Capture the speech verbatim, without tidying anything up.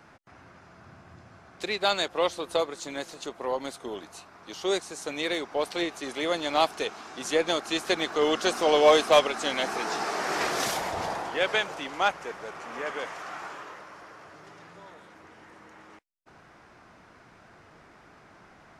Tri dana je prošlo od saobraćajne nesreće u Prvomajskoj ulici. Još uvijek se saniraju posljedice izlivanja nafte iz jedne od cisterni koja je učestvovala u ovoj saobraćajnoj nesreći. Jebem ti mater da ti jebe.